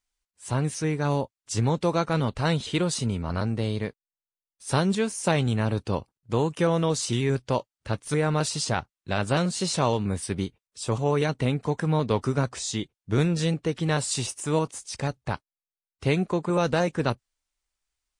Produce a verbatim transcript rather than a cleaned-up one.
山水画を地元画家の丹博に学んでいる。さんじゅっさいになると、同郷の私友と辰山使者、羅山使者を結び、書法や篆刻も独学し、文人的な資質を培った。篆刻は大工だ。